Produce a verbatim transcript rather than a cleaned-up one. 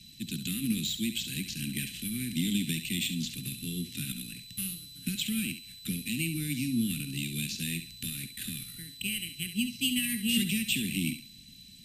into Domino's sweepstakes and get five yearly vacations for the whole family. That's right. Go anywhere you want in the U S A by car. Forget it. Have you seen our heat? Forget your heat.